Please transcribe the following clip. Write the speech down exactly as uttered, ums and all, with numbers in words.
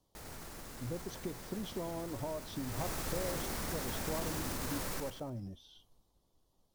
Wetterskip Fryslân hâldt syn hart fêst foar de stoarm dy't foarsein is.